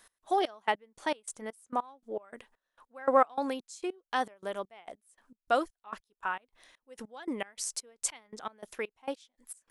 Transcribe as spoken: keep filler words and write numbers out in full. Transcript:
Hoyle had been placed in a small ward where were only two other little beds, both occupied, with one nurse to attend on the three patients.